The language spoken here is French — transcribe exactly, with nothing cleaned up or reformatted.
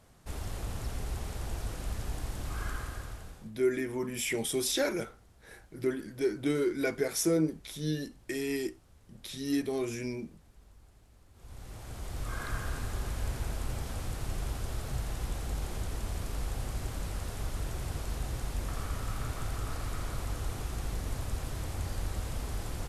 De l'évolution sociale, de, de- de la personne qui est, qui est dans une...